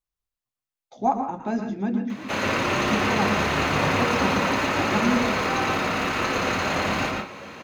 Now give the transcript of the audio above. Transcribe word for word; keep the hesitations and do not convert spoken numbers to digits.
trois impasse du Mas du Puy.